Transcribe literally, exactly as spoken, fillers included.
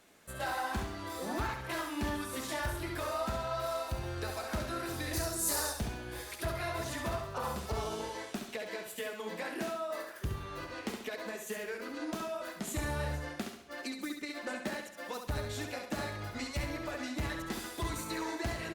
Как на север мог взять и выпить на пять. Вот так же, как так, меня не поменять. Пусть не уверен.